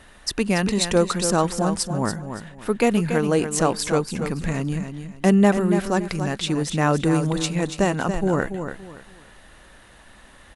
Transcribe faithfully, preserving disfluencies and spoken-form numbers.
began to stroke herself once more, forgetting her late self-stroking companion, and never reflecting that she was now doing what she had then abhorred.